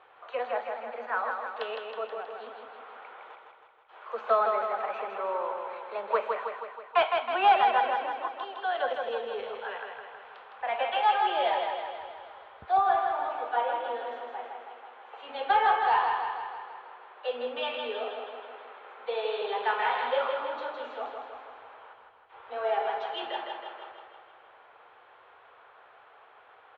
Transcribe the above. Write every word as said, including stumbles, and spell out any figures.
Quiero saber si están interesados que voten aquí, justo donde está apareciendo la encuesta. Eh, eh, voy a adelantarles un poquito de lo que sería el video. A ver, para que tengan una idea, todo esto no se pare y no se pare. Si me paro acá, en el medio de la cámara y dejo mucho piso, me voy a dar más chiquita.